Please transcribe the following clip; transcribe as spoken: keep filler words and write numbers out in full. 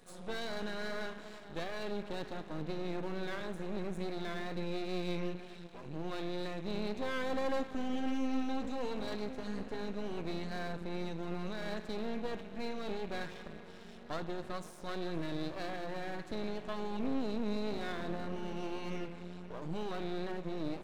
حسبانا ذلك تقدير العزيز العليم وهو الذي جعل لكم النجوم لتهتدوا بها في ظلمات البر والبحر قد فصلنا الآيات لقوم يعلمون وهو الذي